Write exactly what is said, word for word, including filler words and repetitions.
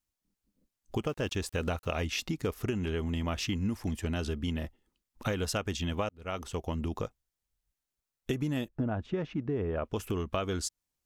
Cu toate acestea, dacă ai ști că frânele unei mașini nu funcționează bine, ai lăsat pe cineva drag să o conducă? Ei bine, în aceeași idee, apostolul Pavel